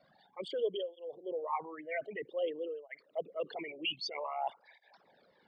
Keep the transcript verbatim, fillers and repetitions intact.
I'm sure there'll be a little little rivalry there. I think they play literally like up, upcoming week. So uh,